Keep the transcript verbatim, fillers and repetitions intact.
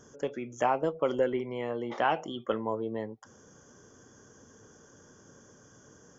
caracteritzada per la linealitat i pel moviment.